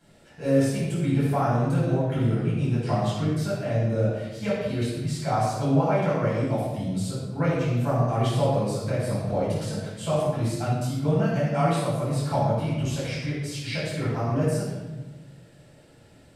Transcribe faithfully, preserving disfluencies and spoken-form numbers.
uh, seem to be defined more clearly in the transcripts, and uh, he appears to discuss a wide array of themes, ranging from Aristotle's text on poetics, Sophocles' Antigone, and Aristophanes' comedy to Shakespeare, Shakespeare Hamlet's